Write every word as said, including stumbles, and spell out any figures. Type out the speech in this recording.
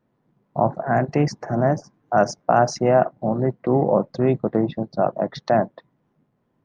Of Antisthenes' Aspasia only two or three quotations are extant.